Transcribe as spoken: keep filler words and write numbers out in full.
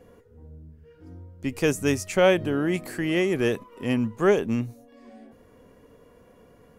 because they tried to recreate it in Britain